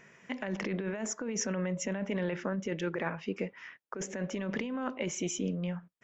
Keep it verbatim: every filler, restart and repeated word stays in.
Altri due vescovi sono menzionati nelle fonti agiografiche: Costantino I e Sisinio.